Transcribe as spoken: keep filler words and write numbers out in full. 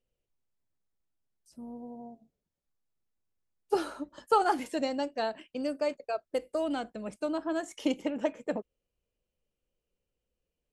そう。そうなんですよね。なんか犬飼いとかペットオーナーっても人の話聞いてるだけでも